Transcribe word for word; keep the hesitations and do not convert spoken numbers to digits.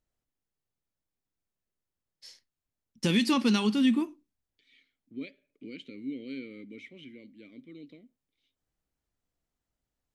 T'as vu toi un peu Naruto du coup? Ouais, ouais, je t'avoue, en vrai, euh, bah, je pense que j'ai vu un- il y a un peu longtemps.